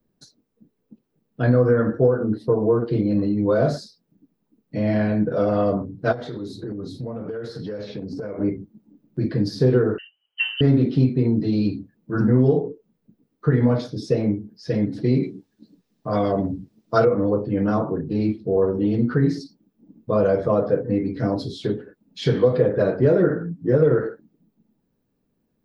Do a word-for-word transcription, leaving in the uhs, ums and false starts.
I know they're important for working in the U S and um, actually it was, it was one of their suggestions that we, we consider maybe keeping the renewal pretty much the same, same fee. Um, I don't know what the amount would be for the increase, but I thought that maybe council should, should look at that. The other, the other